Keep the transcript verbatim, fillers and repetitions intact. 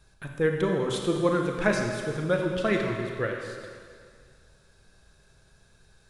At their door stood one of the peasants with a metal plate on his breast.